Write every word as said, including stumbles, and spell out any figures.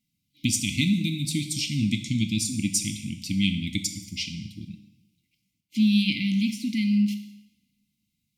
bis dahin und dann natürlich zu schauen, wie können wir das über die Zeit hin optimieren. Da gibt es auch verschiedene Methoden. Wie äh, legst du denn